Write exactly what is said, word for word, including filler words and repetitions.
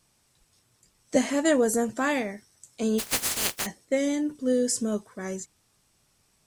The heather was on fire, and you could see a thin blue smoke rising.